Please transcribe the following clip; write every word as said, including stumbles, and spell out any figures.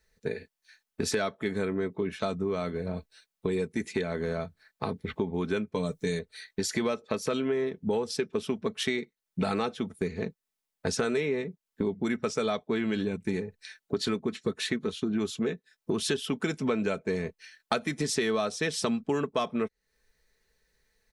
हैं। जैसे आपके घर में कोई साधु आ गया, कोई अतिथि आ गया, आप उसको भोजन पवाते हैं। इसके बाद फसल में बहुत से पशु पक्षी दाना चुगते हैं। ऐसा नहीं है कि वो पूरी फसल आपको ही मिल जाती है, कुछ न कुछ पक्षी पशु जो उसमें, तो उससे सुकृत बन जाते हैं। अतिथि सेवा से संपूर्ण पाप नष्ट